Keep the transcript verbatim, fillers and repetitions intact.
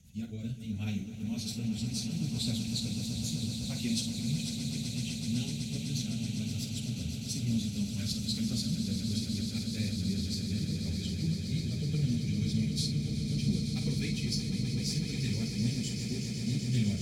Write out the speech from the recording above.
E agora, em maio, nós estamos iniciando o processo de fiscalização. Aqueles contribuintes que não providenciaram a regularização dos contratos. Seguimos então com essa fiscalização, que deve ser até o mês de setembro, talvez outubro, e o acompanhamento de dois mil e vinte e cinco continua. Aproveite esse tempo, vai sempre melhor, menos esforço, muito melhor.